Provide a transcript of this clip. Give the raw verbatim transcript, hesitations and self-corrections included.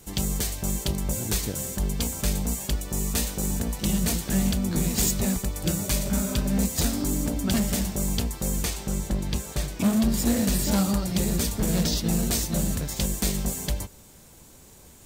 Loses all his preciousness.